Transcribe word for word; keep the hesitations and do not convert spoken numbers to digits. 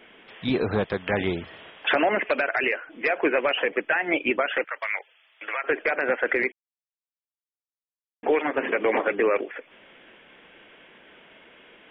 І гэтак далей. Шановны спадар Олег, дзякуй за вашае пытанне і вашыя прапановы. двадцать пятага сакавіка кожнага свядомага беларуса.